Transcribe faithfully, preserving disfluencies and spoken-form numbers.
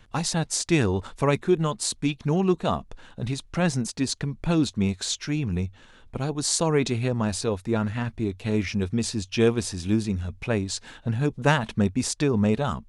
I sat still, for I could not speak nor look up, and his presence discomposed me extremely. But I was sorry to hear myself the unhappy occasion of Missus Jervis's losing her place, and hope that may be still made up.